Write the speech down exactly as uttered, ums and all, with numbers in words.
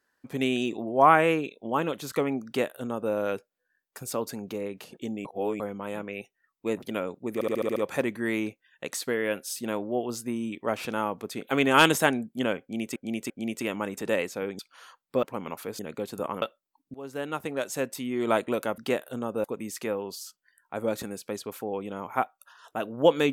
company, why why not just go and get another consulting gig in New York or in Miami with, you know, with your, your, your pedigree, experience? You know, what was the rationale between? I mean, I understand, you know, you need to you need to you need to get money today, so but employment office, you know, go to the. But was there nothing that said to you like, look, I've get another, I've got these skills, I've worked in this space before, you know, how, like what made